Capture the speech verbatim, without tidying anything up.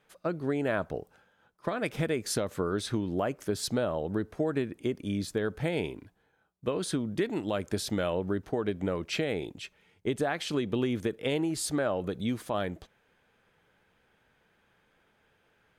a green apple. Chronic headache sufferers who like the smell reported it eased their pain. Those who didn't like the smell reported no change. It's actually believed that any smell that you find